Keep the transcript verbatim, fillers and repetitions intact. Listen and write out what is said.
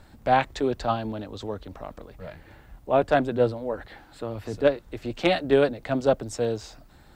back to a time when it was working properly. Right. A lot of times it doesn't work. So if, it so, do, if you can't do it and it comes up and says,